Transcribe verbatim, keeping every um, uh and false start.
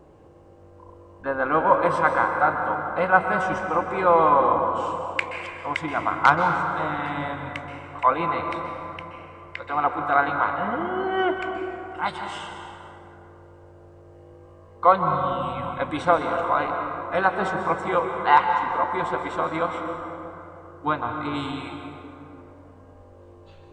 Desde luego es sacar tanto. Él hace sus propios... ¿Cómo se llama? Anus... Eh, jolines. Lo tengo en la punta de la lengua. ¡Rayos! Coño, episodios, joder. Él hace sus propios, eh, sus propios episodios. Bueno, y